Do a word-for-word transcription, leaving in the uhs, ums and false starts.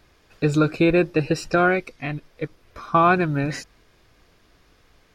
is located the historic and eponymous